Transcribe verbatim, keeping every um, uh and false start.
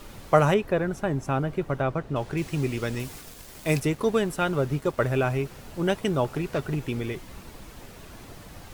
पढ़ाई करण सां इंसान खे फटाफट नौकरी थी मिली वञे ऐं जेको बि इंसान वधीक पढ़ियल आहे उन खे नौकरी तकड़ी थी मिले।